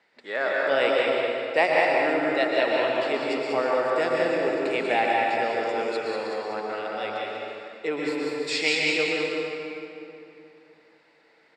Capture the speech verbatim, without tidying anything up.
Yeah. Like, that group that that one kid was a part of definitely would have came back and killed those girls and whatnot. Like, it was Shane killed